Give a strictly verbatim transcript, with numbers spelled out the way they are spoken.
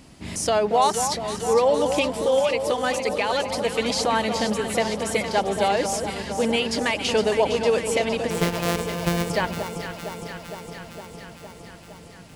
So whilst we're all looking forward, it's almost a gallop to the finish line in terms of the seventy percent double dose, we need to make sure that what we do at seventy percent is done.